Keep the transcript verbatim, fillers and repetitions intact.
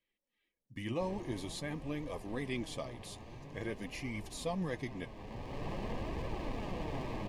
Below is a sampling of rating sites that have achieved some recognition.